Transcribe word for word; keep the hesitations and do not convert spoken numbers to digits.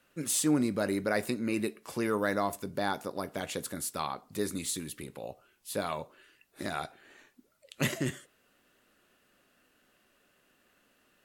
didn't sue anybody, but I think made it clear right off the bat that like that shit's gonna stop. Disney sues people, so yeah.